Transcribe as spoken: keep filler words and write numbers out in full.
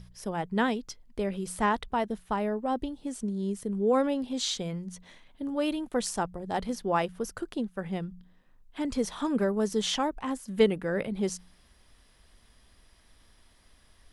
So at night, there he sat by the fire rubbing his knees and warming his shins and waiting for supper that his wife was cooking for him. And his hunger was as sharp as vinegar and his